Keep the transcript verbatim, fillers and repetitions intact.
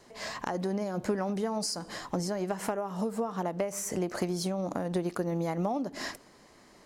a donné un peu l'ambiance en disant qu'il va falloir revoir à la baisse les prévisions de l'économie allemande.